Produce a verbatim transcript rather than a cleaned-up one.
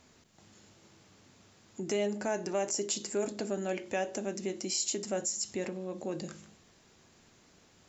днк двадцать четвертого ноль пятого две тысячи двадцать первого года